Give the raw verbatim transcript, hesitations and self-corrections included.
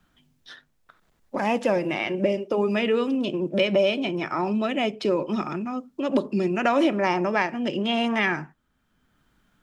Quá trời nạn, bên tôi mấy đứa nhị- bé bé nhỏ nhỏ mới ra trường họ nó nó bực mình, nó đâu thèm làm đâu bà, nó nghỉ ngang à.